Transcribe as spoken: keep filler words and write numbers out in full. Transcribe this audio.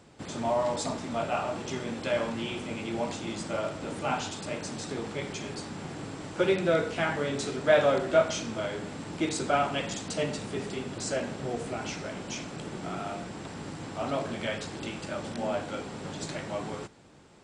tomorrow or something like that, either during the day or in the evening, and you want to use the, the flash to take some still pictures. Putting the camera into the red eye reduction mode gives about an extra ten to fifteen percent more flash range. Um, I'm not going to go into the details why, but just take my word.